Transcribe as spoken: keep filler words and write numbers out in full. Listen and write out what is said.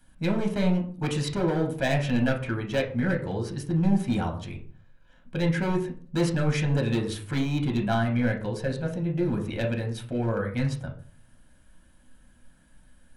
The only thing which is still old-fashioned enough to reject miracles is the new theology. But in truth, this notion that it is free to deny miracles has nothing to do with the evidence for or against them.